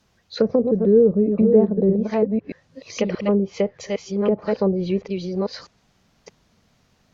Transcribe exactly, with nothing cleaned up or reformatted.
soixante-deux rue Hubert de Lisle, quatre-vingt-dix-sept, quatre cent dix-huit du gisement sur